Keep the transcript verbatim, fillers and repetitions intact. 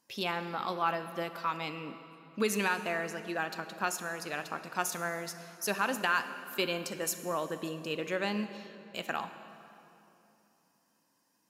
P M, a lot of the common wisdom out there is like, you got to talk to customers, you got to talk to customers. So how does that fit into this world of being data-driven, if at all?